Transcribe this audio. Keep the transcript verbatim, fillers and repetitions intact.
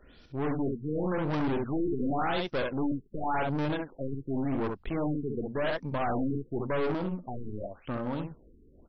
Were you joined when you drew the knife at least five minutes after we were pinned to the deck by Mister Bowman? I asked sternly.